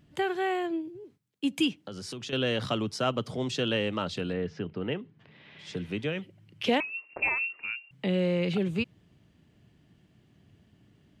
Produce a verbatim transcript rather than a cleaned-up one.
יותר איטי. אז זה סוג של חלוצה בתחום של מה? של סרטונים? של וידאוים? כן. של וידאו.